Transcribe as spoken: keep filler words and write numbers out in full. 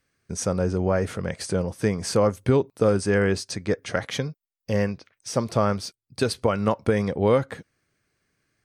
and Sundays away from external things. So I've built those areas to get traction. And sometimes just by not being at work,